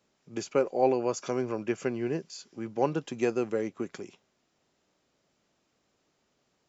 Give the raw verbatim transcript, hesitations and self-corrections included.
Despite all of us coming from different units, we bonded together very quickly.